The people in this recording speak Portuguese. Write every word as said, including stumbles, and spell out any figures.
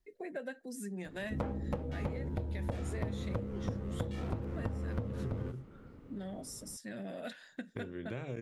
e cuida da cozinha, né? Aí ele que quer fazer, achei injusto, mas é... Nossa Senhora. É verdade.